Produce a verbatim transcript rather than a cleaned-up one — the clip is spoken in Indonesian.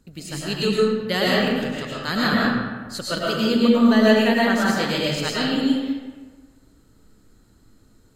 bisa hidup dari bercocok tanam, seperti ingin mengembalikan rasa desa ini